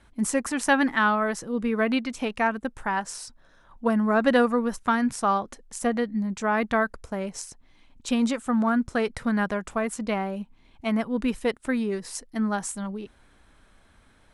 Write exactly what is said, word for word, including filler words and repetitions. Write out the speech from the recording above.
In six or seven hours, it will be ready to take out of the press. When rub it over with fine salt, set it in a dry, dark place, change it from one plate to another twice a day, and it will be fit for use in less than a week.